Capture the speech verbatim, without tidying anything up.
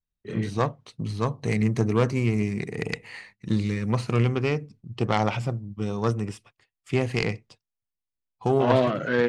بالظبط بالظبط، يعني انت دلوقتي آه، الماستر اولمبيا ديت بتبقى على حسب وزن جسمك، فيها فئات. هو اه. حاطط